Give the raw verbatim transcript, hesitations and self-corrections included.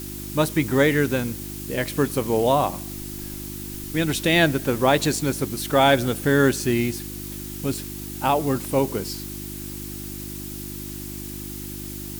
must be greater than the experts of the law. We understand that the righteousness of the scribes and the Pharisees was outward focus.